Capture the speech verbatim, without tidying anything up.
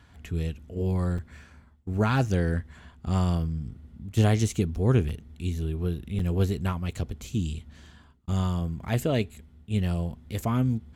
to it, or rather, um, did I just get bored of it easily? Was, you know, was it not my cup of tea? Um, I feel like, you know, if I'm